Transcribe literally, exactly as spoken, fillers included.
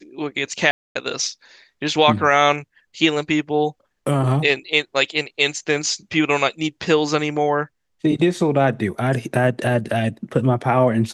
what gets cat at this. You just walk around healing people. Uh-huh. In in like in instance, people don't need pills anymore. See, this is what I do. I'd I'd I'd, I'd put my power in